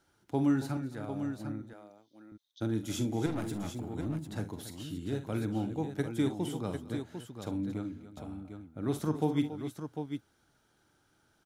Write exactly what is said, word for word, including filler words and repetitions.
보물상자, 보물상자 오늘 전해주신 곡의 마지막 곡은 차이콥스키의 관래 모음곡 백두의 호수 가운데 정경, 정경, 로스트로포빗, 로스트로포빗